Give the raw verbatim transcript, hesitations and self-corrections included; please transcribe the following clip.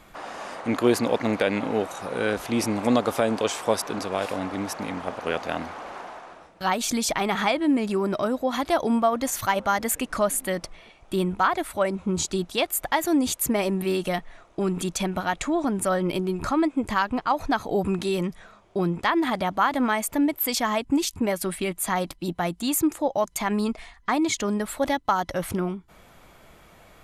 in Größenordnung dann auch äh, Fliesen runtergefallen durch Frost und so weiter und die mussten eben repariert werden. Reichlich eine halbe Million Euro hat der Umbau des Freibades gekostet. Den Badefreunden steht jetzt also nichts mehr im Wege. Und die Temperaturen sollen in den kommenden Tagen auch nach oben gehen. Und dann hat der Bademeister mit Sicherheit nicht mehr so viel Zeit wie bei diesem Vororttermin eine Stunde vor der Badöffnung.